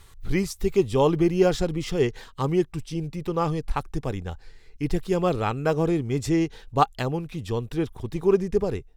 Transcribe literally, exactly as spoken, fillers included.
Fridge থেকে জল বেরিয়ে আসার বিষয়ে আমি একটু চিন্তিত না হয়ে থাকতে পারি না। এটা কি আমার রান্নাঘরের মেঝে বা এমনকি যন্ত্রের ক্ষতি করে দিতে পারে?